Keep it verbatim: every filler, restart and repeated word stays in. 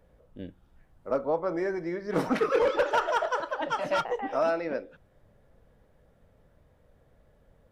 എടാ കോപ്പ നീയൊക്കെ ജീവിച്ചിട്ടുണ്ട്. അതാണ് ഇവൻ.